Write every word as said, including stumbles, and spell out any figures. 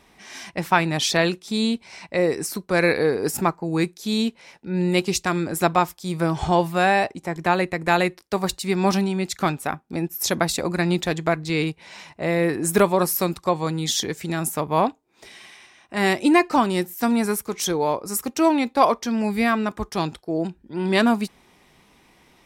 fajne szelki, super smakołyki, jakieś tam zabawki węchowe i tak dalej, i tak dalej, to właściwie może nie mieć końca, więc trzeba się ograniczać bardziej zdroworozsądkowo niż finansowo. I na koniec, co mnie zaskoczyło? Zaskoczyło mnie to, o czym mówiłam na początku, mianowicie